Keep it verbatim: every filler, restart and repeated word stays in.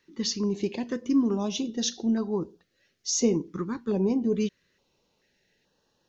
de significat etimològic desconegut, sent probablement d'origen.